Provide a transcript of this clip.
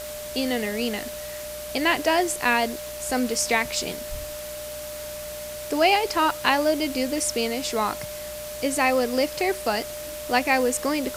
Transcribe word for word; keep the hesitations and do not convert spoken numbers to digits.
in an arena, and that does add some distraction. The way I taught Isla to do the Spanish walk is I would lift her foot like I was going to